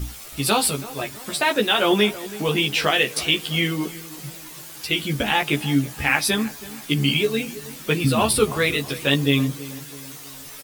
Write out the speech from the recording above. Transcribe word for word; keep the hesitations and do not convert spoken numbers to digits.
he's also, like, Verstappen, not only will he try to take you take you back if you pass him immediately, but he's also great at defending